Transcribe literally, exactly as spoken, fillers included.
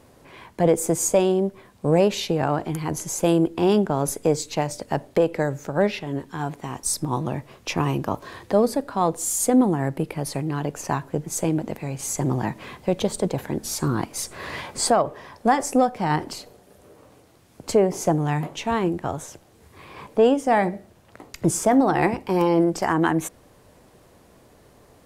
But it's the same ratio and has the same angles, it's just a bigger version of that smaller triangle. Those are called similar because they're not exactly the same, but they're very similar. They're just a different size. So let's look at two similar triangles. These are similar, and um, I'm